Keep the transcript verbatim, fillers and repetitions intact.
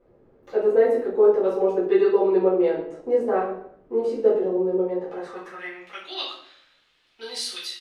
Это, знаете, какой-то, возможно, переломный момент. Не знаю, не всегда переломные моменты происходят во время прогулок, но не суть.